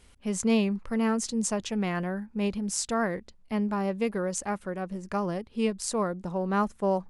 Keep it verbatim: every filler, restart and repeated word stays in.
His name, pronounced in such a manner, made him start, and by a vigorous effort of his gullet he absorbed the whole mouthful.